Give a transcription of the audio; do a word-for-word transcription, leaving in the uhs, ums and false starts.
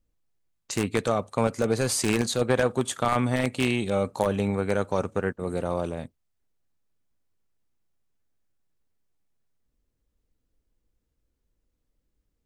ठीक है, तो आपका मतलब ऐसा सेल्स वगैरह कुछ काम है कि कॉलिंग वगैरह कॉर्पोरेट वगैरह वाला है?